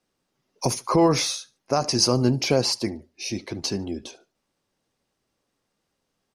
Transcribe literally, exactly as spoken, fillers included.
"Of course, that is uninteresting," she continued.